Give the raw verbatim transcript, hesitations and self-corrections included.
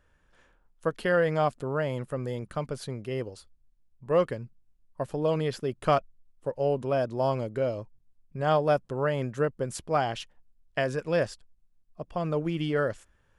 for carrying off the rain from the encompassing gables. Broken, or feloniously cut for old lead long ago, now let the rain drip and splash, as it list, upon the weedy earth.